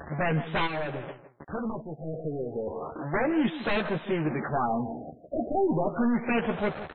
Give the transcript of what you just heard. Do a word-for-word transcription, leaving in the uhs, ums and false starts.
been solid pretty much this whole year. When you start to see the decline, okay, that's when you start to put